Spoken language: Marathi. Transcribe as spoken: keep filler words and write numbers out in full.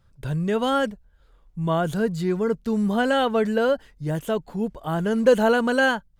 धन्यवाद! माझं जेवण तुम्हाला आवडलं याचा खूप आनंद झाला मला.